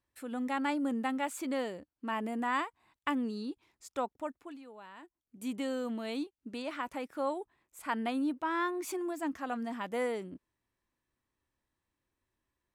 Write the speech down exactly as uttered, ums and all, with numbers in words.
थुलुंगानाय मोनदांगासिनो मानोना आंनि स्ट'क प'र्टफ'लिय'आ दिदोमै बे हाथाइखौ सान्नायनि बांसिन मोजां खालामनो हादों।